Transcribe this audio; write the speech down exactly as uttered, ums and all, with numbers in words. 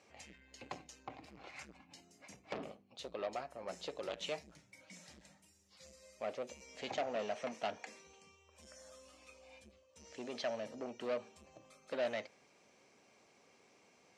chưa có lò bát và mặt trước của lò chép. Và chỗ phía trong này là phân tần, phía bên trong này có bông tương. Cái đời này